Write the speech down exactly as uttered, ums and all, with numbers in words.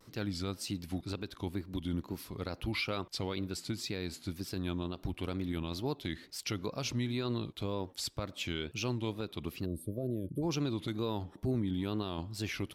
rewitalizacji dwóch zabytkowych budynków ratusza. Cała inwestycja jest wyceniona na półtora miliona złotych, z czego aż milion to wsparcie rządowe, to dofinansowanie. Dołożymy do tego pół miliona ze środków